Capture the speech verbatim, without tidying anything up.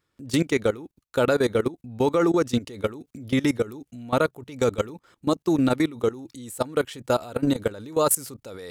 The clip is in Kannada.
ಜಿಂಕೆಗಳು, ಕಡವೆಗಳು, ಬೊಗಳುವ ಜಿಂಕೆಗಳು, ಗಿಳಿಗಳು, ಮರಕುಟಿಗಗಳು ಮತ್ತು ನವಿಲುಗಳು ಈ ಸಂರಕ್ಷಿತ ಅರಣ್ಯಗಳಲ್ಲಿ ವಾಸಿಸುತ್ತವೆ.